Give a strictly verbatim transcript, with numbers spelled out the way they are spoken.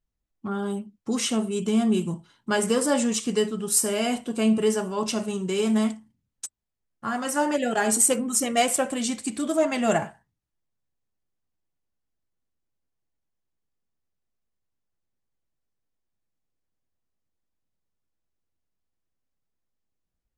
Ai, puxa vida, hein, amigo? Mas Deus ajude que dê tudo certo, que a empresa volte a vender, né? Ai, mas vai melhorar. Esse segundo semestre eu acredito que tudo vai melhorar.